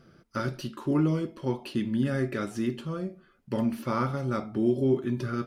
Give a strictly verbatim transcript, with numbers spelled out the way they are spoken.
Artikoloj por kemiaj gazetoj: bonfara laboro inter